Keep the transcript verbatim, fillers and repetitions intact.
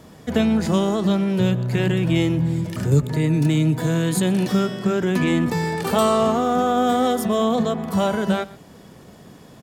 жолын өткерген, көктем мен көзін көп көрген, қаз болып қардан